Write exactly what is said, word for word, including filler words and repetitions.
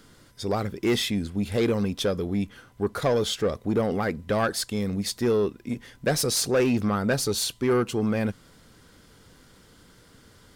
There's a lot of issues. We hate on each other. We, we're color struck. We don't like dark skin. We still, that's a slave mind. That's a spiritual man.